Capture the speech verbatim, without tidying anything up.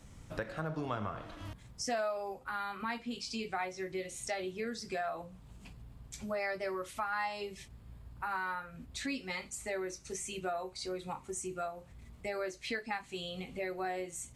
That kind of blew my mind. So um, my PhD advisor did a study years ago where there were five um, treatments. There was placebo, because you always want placebo. There was pure caffeine. There was